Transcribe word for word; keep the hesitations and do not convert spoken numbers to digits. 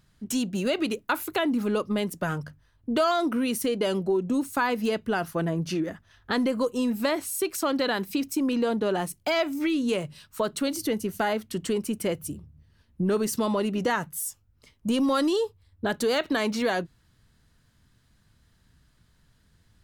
D B wey be the African Development Bank don gree say dem go do five-year plan for Nigeria and they go invest six hundred fifty million dollars every year for twenty twenty-five to twenty thirty. No be small money be that. The money na to help Nigeria